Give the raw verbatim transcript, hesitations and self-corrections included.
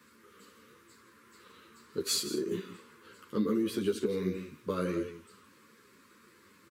Let's see. I'm, I'm used to just going by